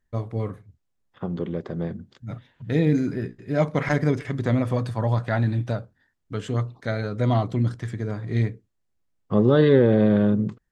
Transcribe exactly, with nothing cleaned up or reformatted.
اخبار. الحمد لله تمام. ايه ال- ايه اكتر حاجه كده بتحب تعملها في وقت فراغك؟ يعني ان انت بشوفك دايما على طول مختفي كده، ايه؟ والله، آه،